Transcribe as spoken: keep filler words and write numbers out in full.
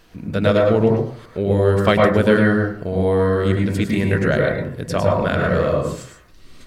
the nether portal, or fight the Wither, or even defeat the Ender Dragon. It's all a matter of